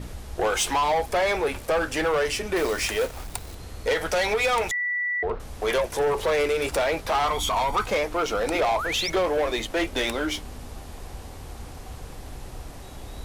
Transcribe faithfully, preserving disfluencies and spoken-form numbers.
We're a small family, third generation dealership. Everything we own. We don't floor plan anything, titles, all of our campers are in the office. You go to one of these big dealers,